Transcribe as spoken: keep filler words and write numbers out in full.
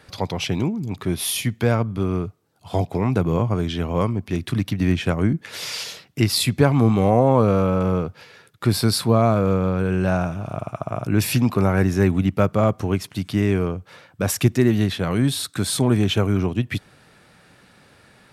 trente ans chez nous. Donc, euh, superbe rencontre d'abord avec Jérôme et puis avec toute l'équipe des Vieilles Charrues. Et super moment, euh, que ce soit euh, la, le film qu'on a réalisé avec Willy Papa pour expliquer euh, bah, ce qu'étaient les Vieilles Charrues, ce que sont les Vieilles Charrues aujourd'hui depuis